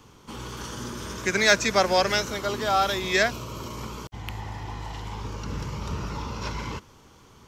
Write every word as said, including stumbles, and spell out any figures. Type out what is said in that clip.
कितनी अच्छी परफॉर्मेंस निकल के आ रही है।